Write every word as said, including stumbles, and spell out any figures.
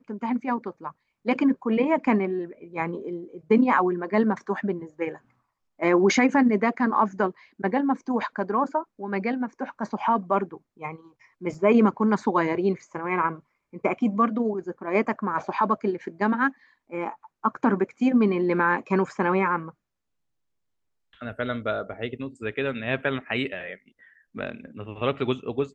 تمتحن فيها وتطلع، لكن الكليه كان ال يعني الدنيا او المجال مفتوح بالنسبه لك، آه وشايفه ان ده كان افضل مجال مفتوح كدراسه ومجال مفتوح كصحاب برضو، يعني مش زي ما كنا صغيرين في الثانويه العامه. انت اكيد برضو ذكرياتك مع صحابك اللي في الجامعه آه اكتر بكتير من اللي مع كانوا في ثانويه عامه. انا فعلا ب- بحييك نقطه زي كده، ان هي فعلا حقيقه. يعني ب- نتطرق لجزء جزء